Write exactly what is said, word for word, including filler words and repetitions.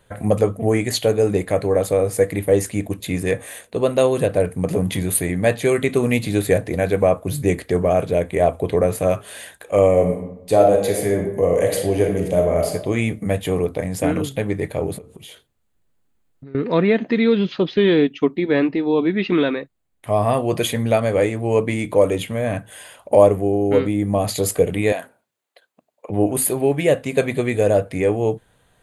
मतलब वो एक स्ट्रगल देखा, थोड़ा सा सेक्रीफाइस की कुछ चीज़ें, तो बंदा हो जाता है मतलब उन चीज़ों से ही। मैच्योरिटी तो उन्हीं चीज़ों से आती है ना, जब आप कुछ देखते हो बाहर जाके, आपको थोड़ा सा ज़्यादा अच्छे से एक्सपोजर मिलता है बाहर से, तो ही मैच्योर होता है इंसान। हम्म। उसने भी देखा वो सब कुछ। हम्म, और यार तेरी वो जो सबसे छोटी बहन थी वो अभी भी शिमला में है? हाँ हाँ, वो तो शिमला में भाई, वो अभी कॉलेज में है, और वो हम्म। अभी मास्टर्स कर रही है। वो उस वो भी आती है, कभी कभी घर आती है वो।